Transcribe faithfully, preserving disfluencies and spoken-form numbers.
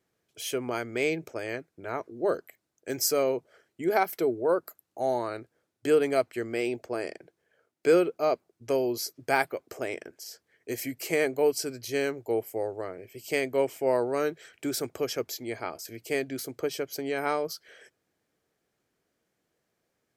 should my main plan not work? And so you have to work on building up your main plan. Build up those backup plans. If you can't go to the gym, go for a run. If you can't go for a run, do some push-ups in your house. If you can't do some push-ups in your house,